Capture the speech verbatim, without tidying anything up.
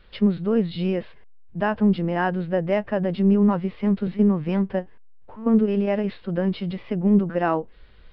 últimos dois dias datam de meados da década de mil novecentos e noventa, quando ele era estudante de segundo grau.